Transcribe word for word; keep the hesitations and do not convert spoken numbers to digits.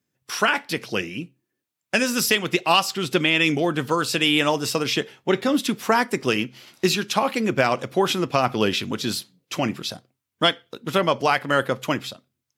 practically, and this is the same with the Oscars demanding more diversity and all this other shit. What it comes to practically is you're talking about a portion of the population, which is twenty percent, right? We're talking about Black America, twenty percent.